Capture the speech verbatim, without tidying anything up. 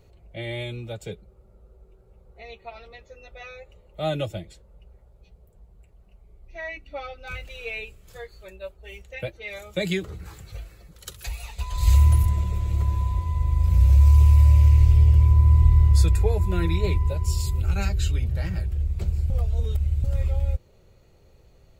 And that's it. Any condiments in the bag? Uh, no thanks. Okay, twelve ninety-eight, first window, please. Thank Th you. Thank you. So twelve ninety-eight, that's not actually bad.